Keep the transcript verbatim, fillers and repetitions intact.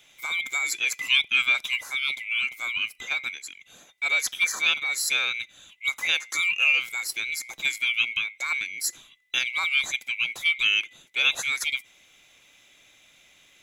Found thus is partly that you find root that is paganism, and as Christian was saying, you can't do all of those things because they remember diamonds, and what you think they included, they're actually sort of